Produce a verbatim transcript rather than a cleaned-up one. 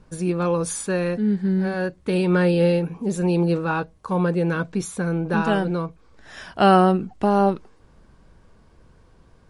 Zivalo se, mm-hmm. tema je zanimljiva, komad je napisan davno. Da. Uh, pa